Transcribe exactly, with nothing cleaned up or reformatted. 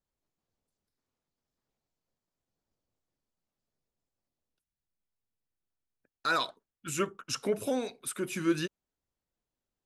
Alors, je, je comprends ce que tu veux dire.